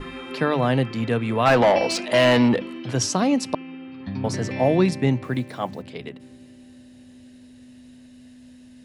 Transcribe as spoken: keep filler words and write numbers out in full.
Carolina D W I laws, and the science has always been pretty complicated.